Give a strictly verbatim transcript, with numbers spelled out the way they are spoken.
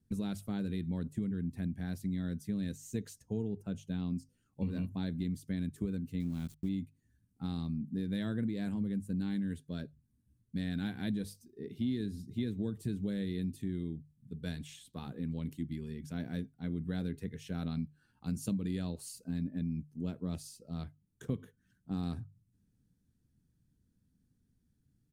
his last five that he had more than two hundred ten passing yards. He only has six total touchdowns over mm-hmm. that five-game span, and two of them came last week. Um, they, they are going to be at home against the Niners, but man, I, I just he is he has worked his way into the bench spot in one Q B leagues. I I, I would rather take a shot on on somebody else and and let Russ uh, cook. Uh,